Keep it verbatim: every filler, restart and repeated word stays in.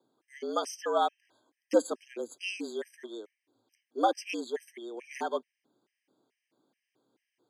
Muster up. Discipline is easier for you. Much easier for you. Have a